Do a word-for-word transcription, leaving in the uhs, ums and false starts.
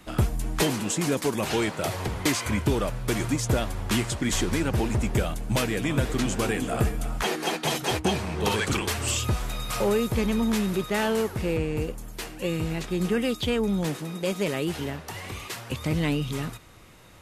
Conducida por la poeta, escritora, periodista y exprisionera política María Elena Cruz Varela. Punto de Cruz. Hoy tenemos un invitado que eh, a quien yo le eché un ojo desde la isla. Está en la isla.